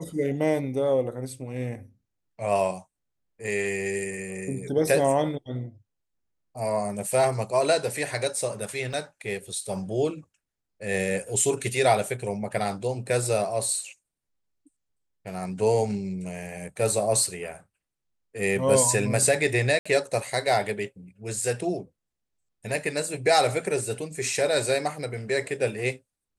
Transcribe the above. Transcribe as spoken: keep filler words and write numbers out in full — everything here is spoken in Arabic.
سليمان ده ولا كان اسمه ايه؟ اه كنت إيه... بسمع عنه من... اه انا فاهمك. اه لا ده في حاجات ص... ده في هناك في اسطنبول آه، قصور كتير على فكرة. هم كان عندهم كذا قصر، كان عندهم آه، كذا قصر يعني. آه، اه بس اه. المساجد هناك هي اكتر حاجة عجبتني، والزيتون. هناك الناس بتبيع على فكرة الزيتون في الشارع زي ما احنا بنبيع كده الايه،